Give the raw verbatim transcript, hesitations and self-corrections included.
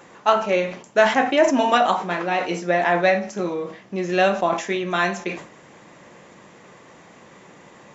Okay, the happiest moment of my life is when I went to New Zealand for three months. Because